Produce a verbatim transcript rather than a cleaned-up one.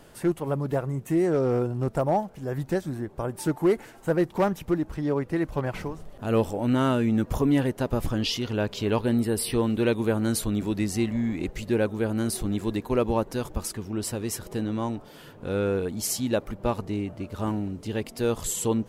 C'est autour de la modernité euh, notamment, puis de la vitesse, vous avez parlé de secouer. Ça va être quoi un petit peu les priorités, les premières choses? Alors on a une première étape à franchir là qui est l'organisation de la gouvernance au niveau des élus et puis de la gouvernance au niveau des collaborateurs, parce que vous le savez certainement, euh, ici la plupart des, des grands directeurs sont